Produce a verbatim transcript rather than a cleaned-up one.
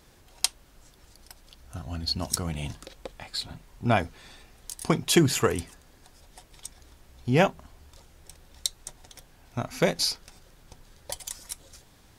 That one is not going in. Excellent. Now, zero point two three. Yep. That fits.